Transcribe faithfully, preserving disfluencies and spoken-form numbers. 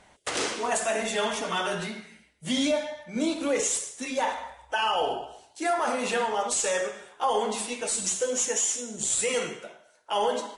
com esta região chamada de via nigroestriatal, que é uma região lá no cérebro onde fica a substância cinzenta, onde